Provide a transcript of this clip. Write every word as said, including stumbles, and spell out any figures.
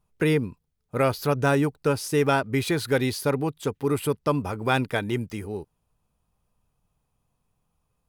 प्रेम र श्रद्धायुक्त सेवा विशेष गरी सर्वोच्च पुरुषोत्तम भगवान्का निम्ति हो।